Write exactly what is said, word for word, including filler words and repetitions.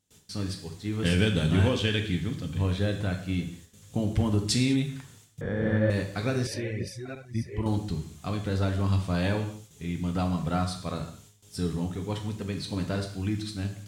esportivas. É verdade, né? E o Rogério aqui, viu, também. O Rogério está aqui compondo o time. É, agradecer de pronto ao empresário João Rafael e mandar um abraço para o seu João, que eu gosto muito também dos comentários políticos, né?